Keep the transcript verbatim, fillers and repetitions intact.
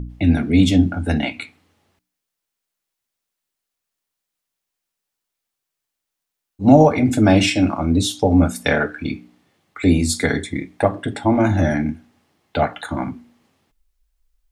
in the region of the neck. For more information on this form of therapy, please go to d r tom ahern dot com.